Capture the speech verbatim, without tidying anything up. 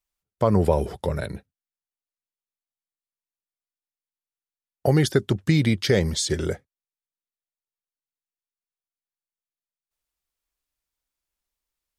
Panu Vauhkonen. Omistettu P D Jamesille.